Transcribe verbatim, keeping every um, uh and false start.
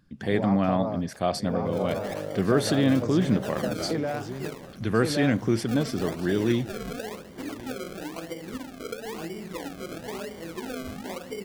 You pay them well, and these costs never go away. Diversity and inclusion departments. Diversity and inclusiveness is a really